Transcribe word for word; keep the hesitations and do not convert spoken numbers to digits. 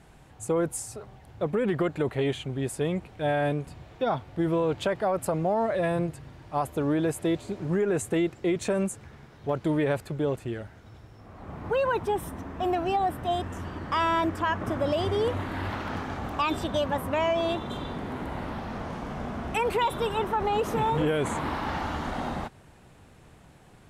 So it's a pretty good location, we think, and yeah, we will check out some more and ask the real estate real estate agents what do we have to build here. We were just in the real estate and talked to the lady, and she gave us very interesting information. Yes.